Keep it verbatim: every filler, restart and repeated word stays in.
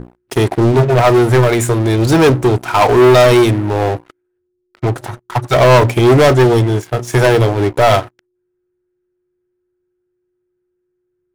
이렇게 공동하는 생활이 있었는데 요즘엔 또 다 온라인 뭐, 뭐 다 각자 어, 개인화되고 있는 사, 세상이다 보니까